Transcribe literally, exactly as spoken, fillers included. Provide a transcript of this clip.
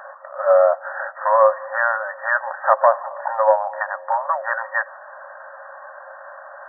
сол жердің сапасын түсініп алу керек болды. Келешек